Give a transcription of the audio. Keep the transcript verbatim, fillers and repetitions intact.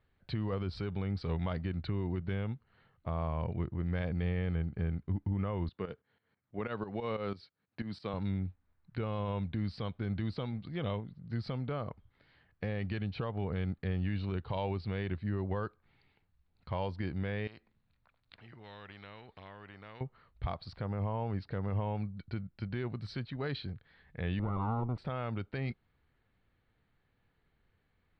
two other siblings, so might get into it with them, uh, with, with Matt and Nan, and, and who, who knows. But whatever it was, do something dumb, do something, do some, you know, do something dumb and get in trouble. And, and usually a call was made if you were at work. Calls get made. You already know, I already know. Pops is coming home. He's coming home to, to deal with the situation. And you want all this time to think